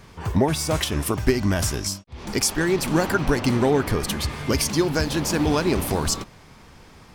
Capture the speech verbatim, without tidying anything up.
More suction for big messes. Experience record-breaking roller coasters like Steel Vengeance and Millennium Force.